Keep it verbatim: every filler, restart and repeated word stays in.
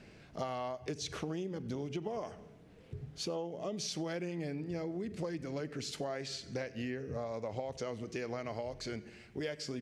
uh, it's Kareem Abdul-Jabbar. So I'm sweating, and you know, we played the Lakers twice that year, uh, the Hawks. I was with the Atlanta Hawks, and we actually